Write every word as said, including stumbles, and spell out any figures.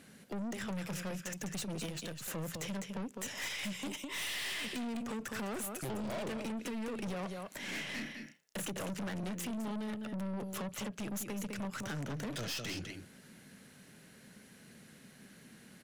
Und ich habe mich gefragt, du bist mein erster Farbtherapeut in meinem Podcast und in dem Interview. Ja, ja. Es gibt allgemein nicht viele Männer, die Farbtherapie-Ausbildung gemacht haben, oder? Das stimmt.